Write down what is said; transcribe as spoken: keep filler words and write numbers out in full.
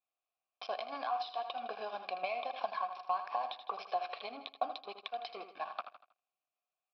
Zur Innenausstattung gehören Gemälde von Hans Marquardt, Gustav Klimt und Viktor Tilgner.